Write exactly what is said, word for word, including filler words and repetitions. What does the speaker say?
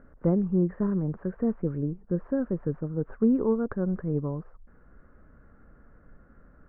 Then he examined successively the surfaces of the three overturned tables.